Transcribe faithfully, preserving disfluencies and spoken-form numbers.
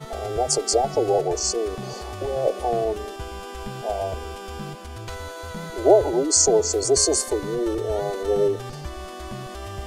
And that's exactly what we're seeing. Where, um, um, what resources, this is for you, um, really,